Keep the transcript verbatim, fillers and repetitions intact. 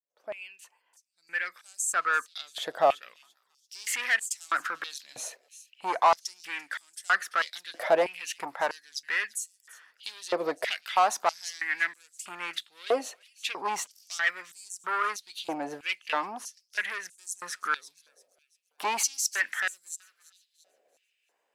Plains, a middle-class suburb of Chicago. Gacy had a talent for business. He often gained contracts by undercutting his competitors' bids. He was able to cut costs by hiring a number of teenage boys. At least five of these boys became his victims, but his business grew. Gacy spent part of his